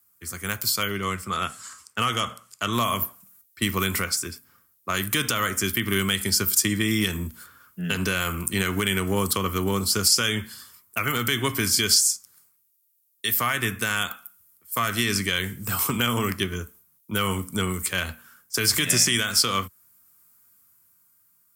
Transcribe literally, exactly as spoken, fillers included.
it's like an episode or anything like that. And I got a lot of people interested, like good directors, people who are making stuff for T V and mm. and um, you know, winning awards all over the world and stuff. So I think my big whoop is just, if I did that five years ago, no, no one would give it, no one, no one would care. So it's good yeah. to see that sort of